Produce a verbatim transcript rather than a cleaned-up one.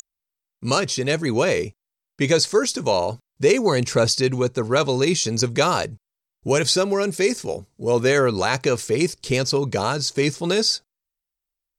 Much in every way, because first of all, they were entrusted with the revelations of God. What if some were unfaithful? Will their lack of faith cancel God's faithfulness?